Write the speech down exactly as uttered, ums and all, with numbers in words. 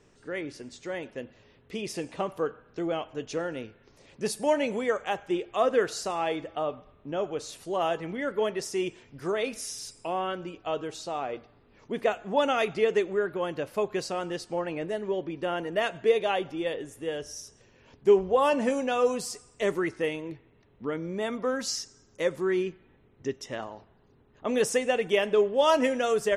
grace and strength and peace and comfort throughout the journey. This morning we are at the other side of Noah's flood, and we are going to see grace on the other side. We've got one idea that we're going to focus on this morning, and then we'll be done. And that big idea is this: the one who knows everything remembers every detail. I'm going to say that again. The one who knows